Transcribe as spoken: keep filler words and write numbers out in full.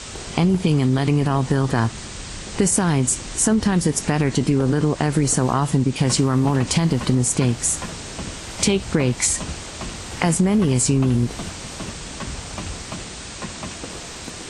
anything and letting it all build up. Besides, sometimes it's better to do a little every so often because you are more attentive to mistakes. Take breaks. As many as you need.